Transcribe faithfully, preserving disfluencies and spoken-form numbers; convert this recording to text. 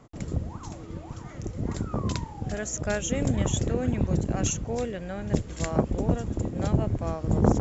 расскажи мне что нибудь о школе номер два город новопавловск